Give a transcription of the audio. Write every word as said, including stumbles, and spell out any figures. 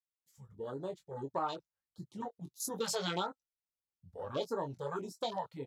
Football match पळोवपाक कितलो उत्सूक आसा जाणा? बरोच रंगतलो दिसता हो खेळ.